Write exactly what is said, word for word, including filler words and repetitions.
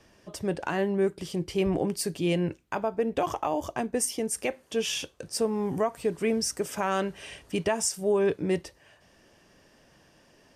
mit allen möglichen Themen umzugehen, aber bin doch auch ein bisschen skeptisch zum Rock Your Dreams gefahren, wie das wohl mit